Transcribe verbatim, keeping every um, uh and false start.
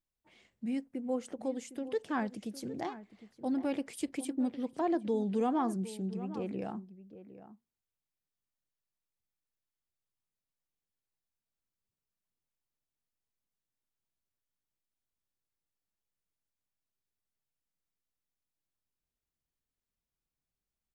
Büyük bir boşluk oluşturdu ki artık içimde. Onu böyle küçük küçük mutluluklarla dolduramazmışım gibi geliyor.